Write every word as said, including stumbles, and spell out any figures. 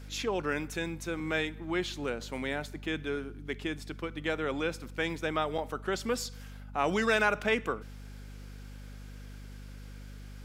children tend to make wish lists. When we ask the kid to, the kids to put together a list of things they might want for Christmas, uh, we ran out of paper.